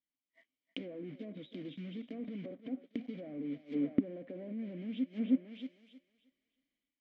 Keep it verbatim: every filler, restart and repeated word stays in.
Realitzà els estudis musicals amb Bartók i Kodály i a l'Acadèmia de Música.